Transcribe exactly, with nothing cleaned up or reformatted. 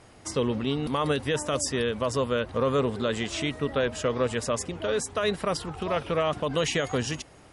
To Lublin. Mamy dwie stacje bazowe rowerów dla dzieci tutaj przy Ogrodzie Saskim. To jest ta infrastruktura, która podnosi jakość życia.